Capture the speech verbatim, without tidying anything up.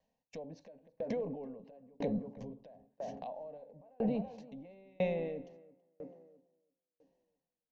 चौबीस carat pure gold होता है जो कि होता है। और बहरहाल जी ये